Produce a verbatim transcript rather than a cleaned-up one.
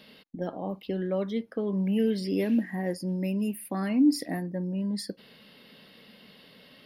The archaeological museum has many finds and the municipality